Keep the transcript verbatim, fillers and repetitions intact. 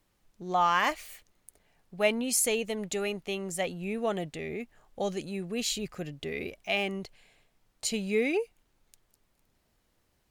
life, when you see them doing things that you want to do or that you wish you could do, and to you,